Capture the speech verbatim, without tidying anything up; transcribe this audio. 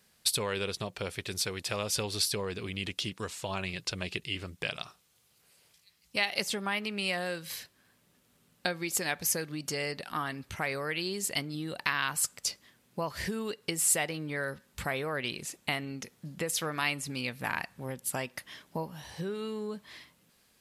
story that is not perfect, and so we tell ourselves a story that we need to keep refining it to make it even better. Yeah, it's reminding me of a recent episode we did on priorities, and you asked, well, who is setting your priorities? And this reminds me of that, where it's like, well, who